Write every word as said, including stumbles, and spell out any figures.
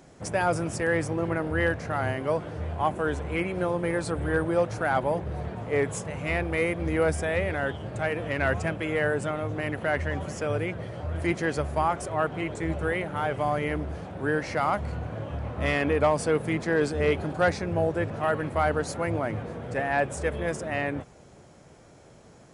six thousand series aluminum rear triangle offers eighty millimeters of rear wheel travel. It's handmade in the U S A in our, in our Tempe, Arizona manufacturing facility. Features a Fox R P twenty-three high volume rear shock, and it also features a compression molded carbon fiber swing link to add stiffness and